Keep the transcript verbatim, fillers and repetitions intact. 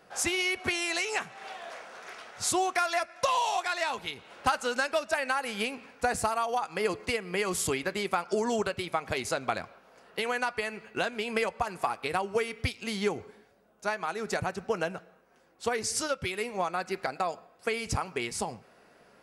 西比零啊，输干了，多干了去，他只能够在哪里赢？在沙拉瓦没有电、没有水的地方、无路的地方可以胜不了，因为那边人民没有办法给他威逼利诱，在马六甲他就不能了，所以四比零，哇，那就感到非常北宋。